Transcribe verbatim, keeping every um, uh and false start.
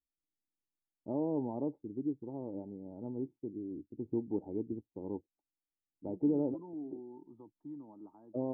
اه ما اعرفش الفيديو بصراحه، يعني انا ماليش في الفوتوشوب والحاجات دي، بستغرب بعد كده. ممكن لا لا. يكونوا ظابطينه ولا حاجة. اه